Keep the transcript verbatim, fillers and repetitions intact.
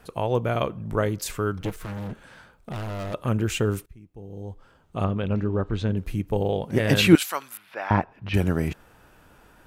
It's all about rights for different uh, underserved people um, and underrepresented people. Yeah, and, and she was from that generation.